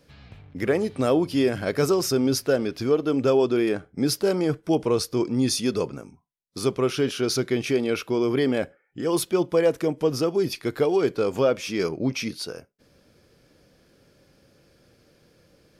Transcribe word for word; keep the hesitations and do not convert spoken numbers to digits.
Гранит науки оказался местами твердым до одури, местами попросту несъедобным. За прошедшее с окончания школы время я успел порядком подзабыть, каково это вообще учиться.